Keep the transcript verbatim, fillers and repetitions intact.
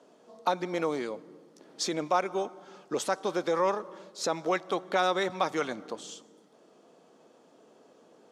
han disminuido. Sin embargo, los actos de terror se han vuelto cada vez más violentos.